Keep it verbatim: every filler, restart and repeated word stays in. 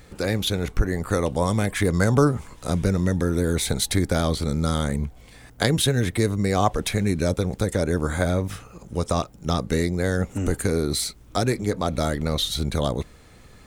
The A M Center is pretty incredible. I'm actually a member. I've been a member there since two thousand nine. A M Center has given me opportunity that I don't think I'd ever have without not being there, mm. because I didn't get my diagnosis until I was